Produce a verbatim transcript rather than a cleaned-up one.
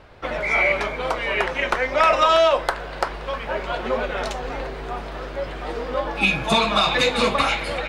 Informa Petropac.